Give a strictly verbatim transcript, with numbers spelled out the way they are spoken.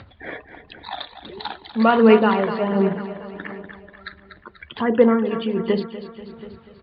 By the way, guys, um, type in on YouTube this.